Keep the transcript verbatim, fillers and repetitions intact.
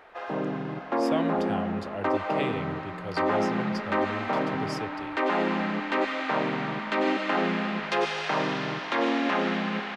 Some towns are decaying because residents have moved to the city.